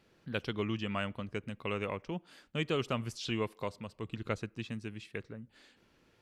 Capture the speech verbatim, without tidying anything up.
dlaczego ludzie mają konkretne kolory oczu. No i to już tam wystrzeliło w kosmos po kilkaset tysięcy wyświetleń.